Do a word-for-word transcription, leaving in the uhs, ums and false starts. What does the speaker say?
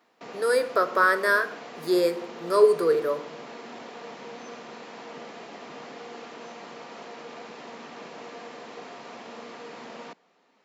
ꯅꯣꯏ ꯄꯄꯥꯅ ꯌꯦꯟ ꯉꯧꯗꯣꯏꯔꯣ?